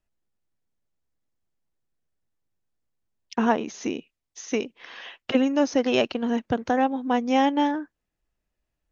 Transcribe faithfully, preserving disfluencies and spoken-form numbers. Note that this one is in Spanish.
Ay, sí, sí. Qué lindo sería que nos despertáramos mañana